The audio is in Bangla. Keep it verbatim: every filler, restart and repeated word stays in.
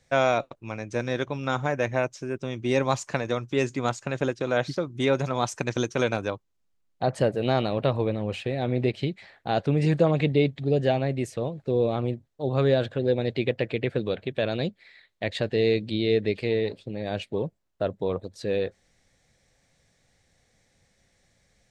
আহ, মানে যেন এরকম না হয়, দেখা যাচ্ছে যে তুমি বিয়ের মাঝখানে, যেমন পিএইচডি মাঝখানে ফেলে চলে আসছো, বিয়েও যেন মাঝখানে ফেলে চলে না যাও। আচ্ছা আচ্ছা, না না, ওটা হবে না অবশ্যই, আমি দেখি। আহ, তুমি যেহেতু আমাকে ডেট গুলো জানাই দিছো, তো আমি ওভাবে আসলে মানে টিকিটটা কেটে ফেলবো আর কি, প্যারা নাই। একসাথে গিয়ে দেখে শুনে আসবো। তারপর হচ্ছে